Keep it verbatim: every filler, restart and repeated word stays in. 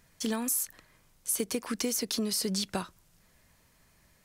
Silence, c'est écouter ce qui ne se dit pas.